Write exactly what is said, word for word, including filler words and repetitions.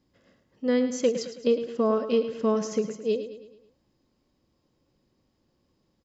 nine six eight four eight four six eight